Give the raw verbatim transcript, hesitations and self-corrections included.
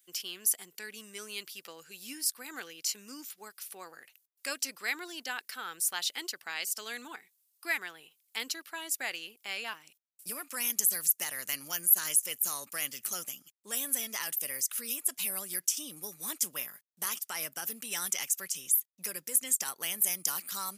teams and thirty million people who use Grammarly to move work forward. Go to Grammarly.com slash enterprise to learn more. Grammarly. Enterprise-ready A I. Your brand deserves better than one-size-fits-all branded clothing. Lands' End Outfitters creates apparel your team will want to wear, backed by above-and-beyond expertise. Go to business dot lands end dot com